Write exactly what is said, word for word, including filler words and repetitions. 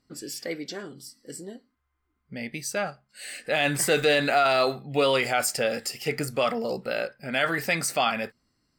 It's Davy Jones, isn't it? Maybe so. And so then uh, Willie has to, to kick his butt a little bit, and everything's fine. It,